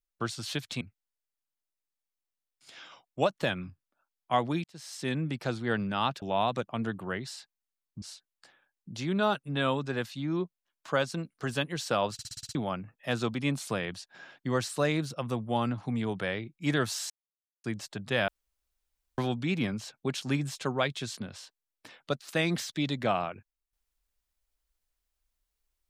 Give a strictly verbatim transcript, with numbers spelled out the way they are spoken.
verses fifteen. What then? Are we to sin because we are not law but under grace? Do you not know that if you present present yourselves to one as obedient slaves, you are slaves of the one whom you obey, either of sin leads to death, or of obedience which leads to righteousness? But thanks be to God